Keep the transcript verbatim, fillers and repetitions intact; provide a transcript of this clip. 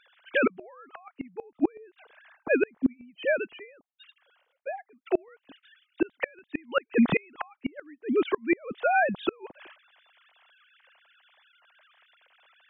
Got a board hockey both ways. I think we each had a chance. Back and forth. This kind of seemed like contained hockey. Everything was from the outside, so